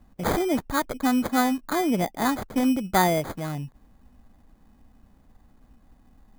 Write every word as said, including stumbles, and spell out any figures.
As soon as Papa comes home, I'm gonna ask him to buy us one.